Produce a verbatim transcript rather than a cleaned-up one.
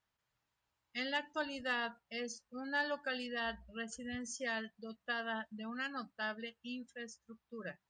En la actualidad es una localidad residencial dotada de una notable infraestructura.